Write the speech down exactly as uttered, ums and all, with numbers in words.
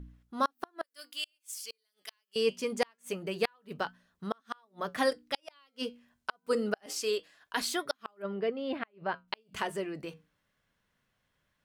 ꯃꯐꯝ ꯑꯗꯨꯒꯤ ꯁ꯭ꯔꯤ ꯂꯪꯀꯥꯒꯤ ꯆꯤꯟꯖꯥꯛꯁꯤꯡꯗ ꯌꯥꯎꯔꯤꯕ ꯃꯍꯥꯎ ꯃꯈꯜ ꯀꯌꯥꯒꯤ ꯑꯄꯨꯟꯕ ꯑꯁꯤ ꯑꯁꯨꯛ ꯍꯥꯎꯔꯝꯒꯅꯤ ꯍꯥꯏꯕ ꯑꯩ ꯊꯥꯖꯔꯨꯗꯦ꯫